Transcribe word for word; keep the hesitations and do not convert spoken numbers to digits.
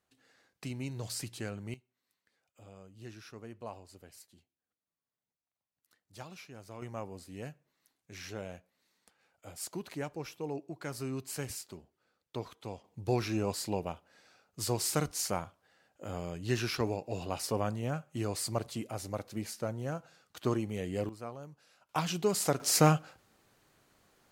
tými nositeľmi Ježišovej blahozvesti. Ďalšia zaujímavosť je, že skutky apoštolov ukazujú cestu tohto Božieho slova zo srdca Ježišovho ohlasovania, jeho smrti a zmŕtvychvstania, ktorým je Jeruzalém, až do srdca